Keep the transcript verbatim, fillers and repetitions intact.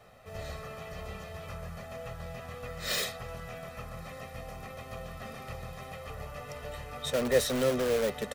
So I'm guessing no lure like to